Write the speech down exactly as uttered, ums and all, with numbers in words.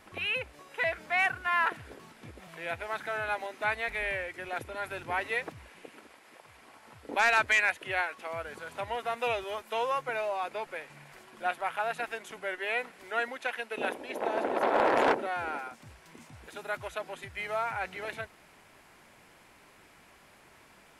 ¡Y qué perna! Sí, hace más calor en la montaña que, que en las zonas del valle. Vale la pena esquiar, chavales. Estamos dándolo todo, pero a tope. Las bajadas se hacen súper bien. No hay mucha gente en las pistas, que es otra, es otra cosa positiva. Aquí vais a...